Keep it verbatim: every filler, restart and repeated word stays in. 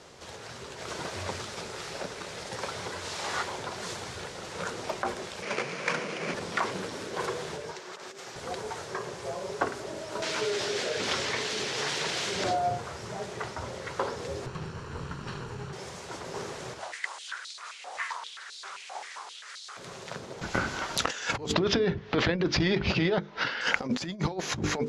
Das Gute befindet sich hier am Ziegenhof von